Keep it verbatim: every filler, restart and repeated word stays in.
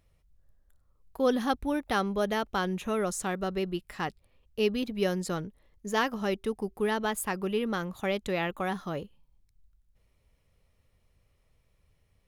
কোলহাপুৰ তাম্বদা পান্ধ্ৰ ৰছাৰ বাবে বিখ্যাত এবিধ ব্যঞ্জন যাক হয়তো কুকুৰা বা ছাগলীৰ মাংসৰে তৈয়াৰ কৰা হয়।